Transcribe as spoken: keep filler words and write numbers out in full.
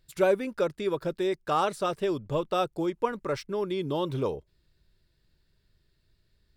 Driving કરતી વખતે car સાથે ઉદ્ભવતા કોઈપણ પ્રશ્નોની નોંધ લો.